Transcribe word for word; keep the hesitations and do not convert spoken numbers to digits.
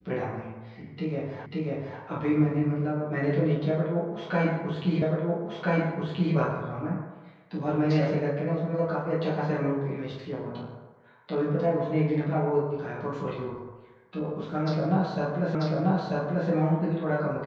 बढ़ाऊँगी। ठीक है, ठीक है। अभी मैंने मतलब मैंने तो नहीं किया बट वो उसका ही उसकी ही बट वो उसका ही उसकी ही बात कर रहा हूँ मैं। तो और मैंने अच्छा। ऐसे करके ना उसमें मतलब काफी अच्छा खासा अमाउंट इन्वेस्ट किया हुआ था। तो अभी पता है उसने एक दिन अपना वो दिखाया पोर्टफोलियो। तो उसका मतलब ना सरप्लस अमाउंट से भी थोड़ा कम हो